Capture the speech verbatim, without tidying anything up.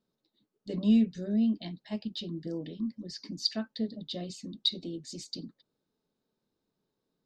The new brewing and packaging building was constructed adjacent to the existing.